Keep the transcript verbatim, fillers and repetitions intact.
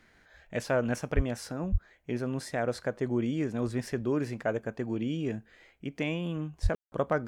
Essa, nessa premiação, eles anunciaram as categorias, né, os vencedores em cada categoria, e tem, sei lá, propaganda